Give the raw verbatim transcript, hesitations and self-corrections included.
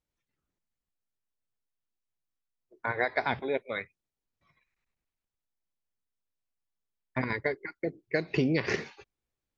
อ่าก็ก็อักเลือกหน่อยอ่าก็ก็ก็ก็ทิ้งอ่ะ